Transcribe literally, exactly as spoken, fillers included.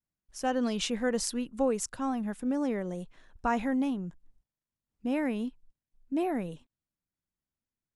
Suddenly she heard a sweet voice calling her familiarly by her name. "Mary, Mary!"